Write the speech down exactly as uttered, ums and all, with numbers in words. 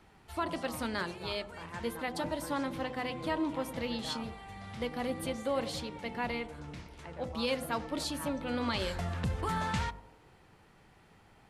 Foarte personal. E despre acea persoană fără care chiar nu poți trăi și de care ți-e dor și pe care o pierzi sau pur și simplu nu mai e.